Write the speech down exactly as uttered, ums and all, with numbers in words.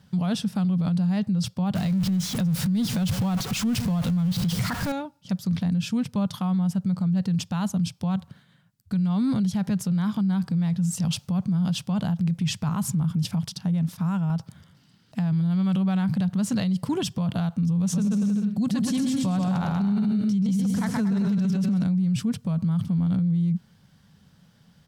im Rollstuhlfahren darüber unterhalten, dass Sport eigentlich, also für mich war Sport, Schulsport immer richtig kacke. Ich habe so ein kleines Schulsporttrauma, es hat mir komplett den Spaß am Sport genommen und ich habe jetzt so nach und nach gemerkt, dass es ja auch Sportmacher, Sportarten gibt, die Spaß machen. Ich fahre auch total gern Fahrrad. Ähm, und dann haben wir mal drüber nachgedacht, was sind eigentlich coole Sportarten? So? Was, was sind, sind gute, gute Teamsportarten, die nicht so kacke sind wie das, was man irgendwie im Schulsport macht, wo man irgendwie